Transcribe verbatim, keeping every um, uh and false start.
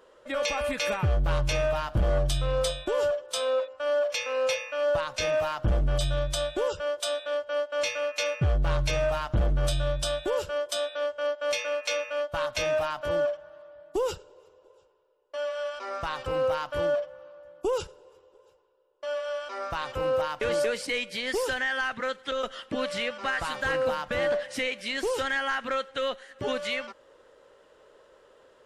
Deu pra ficar. Papo, papo. Uh. Papo, papo. Uh. Papo, papo. Uh. Papo, papo. Uh. Papo, papo. Uh. Papo, papo. Eu, eu cheio de sono, ela brotou por debaixo papo, da coberta. Cheio de sono, ela brotou por debaixo.